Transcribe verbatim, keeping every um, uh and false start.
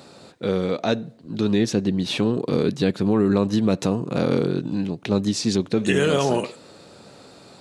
euh, a donné sa démission euh, directement le lundi matin, euh, donc lundi six octobre deux mille vingt-cinq. Et alors,